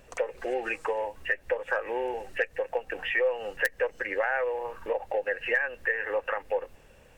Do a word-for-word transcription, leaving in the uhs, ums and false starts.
sector público, sector salud, sector construcción, sector privado, los comerciantes, los transportistas,